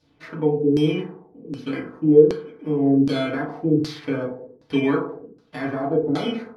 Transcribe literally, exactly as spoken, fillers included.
triple-B is approved, and uh, that seems to, to work as advertised.